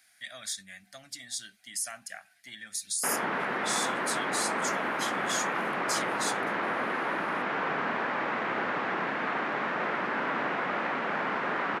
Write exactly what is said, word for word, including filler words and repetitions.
第二十年，登进士第三甲第六十四名，仕至四川提署前事。